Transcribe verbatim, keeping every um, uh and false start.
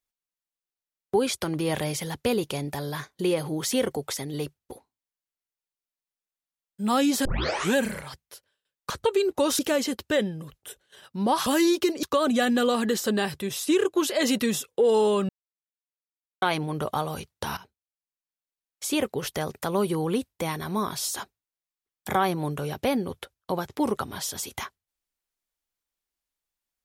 Puiston viereisellä pelikentällä liehuu sirkuksen lippu. Naiset herrat, Katavin kosikäiset pennut. Kaiken ikaan Jännälahdessa nähty sirkusesitys on... Raimundo aloittaa. Sirkusteltta lojuu litteänä maassa. Raimundo ja pennut ovat purkamassa sitä.